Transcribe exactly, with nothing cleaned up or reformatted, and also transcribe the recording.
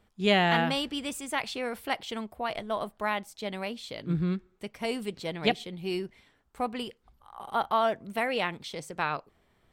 Yeah. And maybe this is actually a reflection on quite a lot of Brad's generation, mm-hmm. the COVID generation, yep. who probably are, are very anxious about